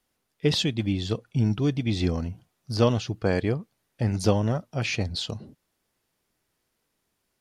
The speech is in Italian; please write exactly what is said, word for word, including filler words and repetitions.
Esso è diviso in due divisioni: Zona Superior e Zona Ascenso.